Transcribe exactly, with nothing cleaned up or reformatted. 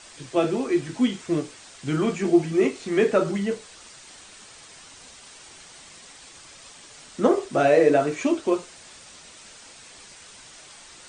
ils trouvent pas d'eau et du coup ils font de l'eau du robinet qu'ils mettent à bouillir. Non, bah elle arrive chaude quoi.